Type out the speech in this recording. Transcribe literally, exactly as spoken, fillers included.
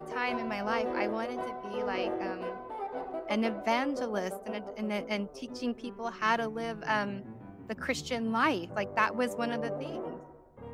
time in my life, I wanted to be like um, an evangelist and, and, and teaching people how to live um, the Christian life. Like that was one of the things.